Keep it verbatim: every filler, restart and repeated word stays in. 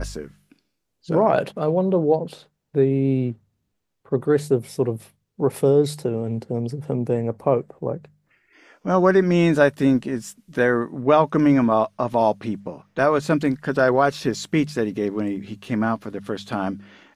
So, right. I wonder what the progressive sort of refers to in terms of him being a pope. Like, well, what it means, I think, is they're welcoming him of, of all people. That was something, because I watched his speech that he gave when he, he came out for the first time,